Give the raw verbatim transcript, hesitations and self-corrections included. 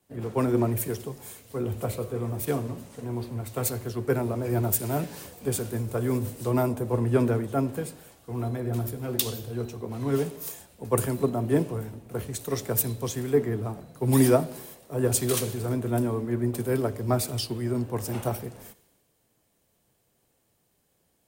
y lo pone de manifiesto pues, las tasas de donación, ¿no? Tenemos unas tasas que superan la media nacional de setenta y uno donantes por millón de habitantes, con una media nacional de cuarenta y ocho coma nueve, o por ejemplo también pues, registros que hacen posible que la comunidad haya sido precisamente el año dos mil veintitrés la que más ha subido en porcentaje